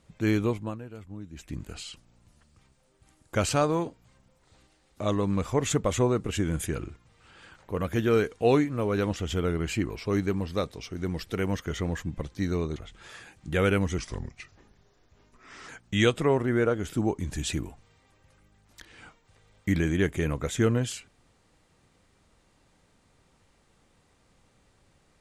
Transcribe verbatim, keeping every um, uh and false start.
de dos maneras muy distintas. Casado a lo mejor se pasó de presidencial, con aquello de hoy no vayamos a ser agresivos, hoy demos datos, hoy demostremos que somos un partido de las... Ya veremos esto mucho. Y otro Rivera que estuvo incisivo. Y le diría que en ocasiones